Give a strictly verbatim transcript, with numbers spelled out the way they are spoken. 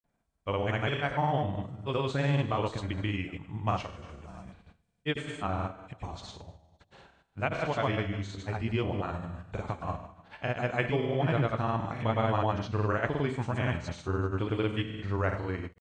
But when I get back home, those same bouts can be much harder to find, if not impossible. That's why I use ideal wine dot com. At ideal wine dot com, I buy wines directly from France for delivery directly